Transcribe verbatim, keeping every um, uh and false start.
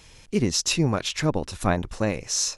It is too much trouble to find a place.